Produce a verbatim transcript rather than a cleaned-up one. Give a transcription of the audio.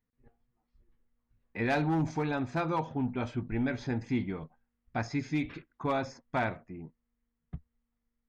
El álbum fue lanzado junto a su primer sencillo, "Pacific Coast Party".